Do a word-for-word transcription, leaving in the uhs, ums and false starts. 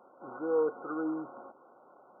zero three